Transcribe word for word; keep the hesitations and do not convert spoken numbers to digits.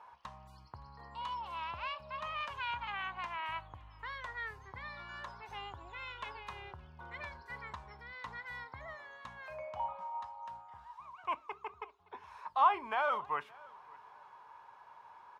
I know, Bush.